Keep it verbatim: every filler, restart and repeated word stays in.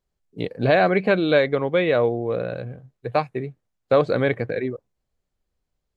اللي هي امريكا الجنوبيه او آه، اللي تحت دي، ساوث امريكا تقريبا.